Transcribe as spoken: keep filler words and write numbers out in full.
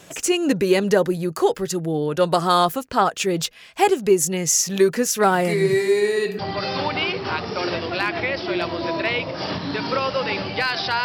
Accepting the B M W Corporate Award on behalf of Partridge, Head of Business, Lucas Ryan. Good. Fortuny, actor de doblaje, soy la voz de Drake, de Frodo, de Inuyasha.